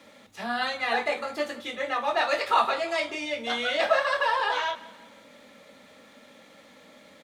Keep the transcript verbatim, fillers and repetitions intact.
ใช่ไงแล้วแกต้องช่วยฉันคิดด้วยนะว่าแบบว่าจะขอเขายังไงดีอย่างนี้